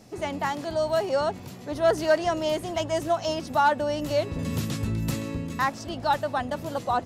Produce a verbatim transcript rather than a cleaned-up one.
Zentangle over here, which was really amazing. Like there's no age bar doing it. Actually got a wonderful opportunity